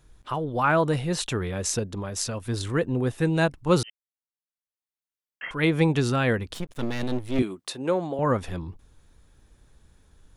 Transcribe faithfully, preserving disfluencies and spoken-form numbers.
How wild a history, I said to myself, is written within that bosom. Craving desire to keep the man in view, to know more of him.